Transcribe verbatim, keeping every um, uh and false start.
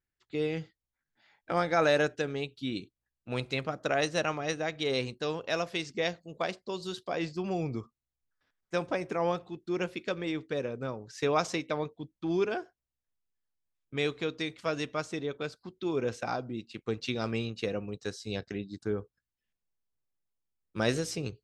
Porque é uma galera também que, muito tempo atrás, era mais da guerra. Então, ela fez guerra com quase todos os países do mundo. Então, para entrar uma cultura, fica meio, pera, não. Se eu aceitar uma cultura, meio que eu tenho que fazer parceria com as culturas, sabe? Tipo, antigamente era muito assim, acredito eu. Mas assim.